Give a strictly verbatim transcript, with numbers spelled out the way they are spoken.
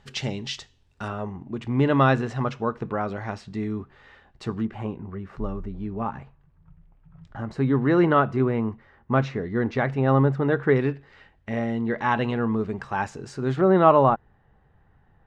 changed, um, which minimizes how much work the browser has to do to repaint and reflow the U I. Um, so you're really not doing much here. You're injecting elements when they're created, and you're adding and removing classes. So there's really not a lot.